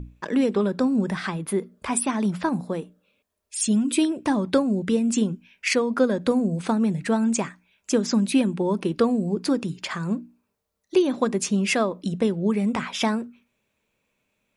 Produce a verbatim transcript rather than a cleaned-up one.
掠夺了东吴的孩子，他下令放回。行军到东吴边境，收割了东吴方面的庄稼，就送绢帛给东吴做抵偿。猎获的禽兽已被吴人打伤，